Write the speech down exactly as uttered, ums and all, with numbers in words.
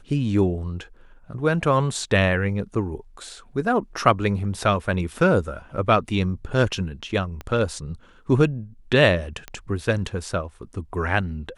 He yawned, and went on staring at the rooks, without troubling himself any further about the impertinent young person who had dared to present herself at the grand